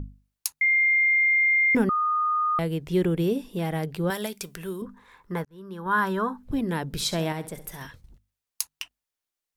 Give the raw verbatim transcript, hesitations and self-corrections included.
Ĩno nĩ ya gĩthiũrũrĩ ya rangi wa light blue na thĩinĩ wayo kwĩna mbica ya njata.